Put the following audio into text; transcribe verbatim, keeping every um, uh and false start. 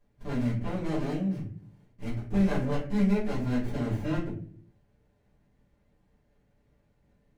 soyez pondérés, écoutez la voix timide de votre food.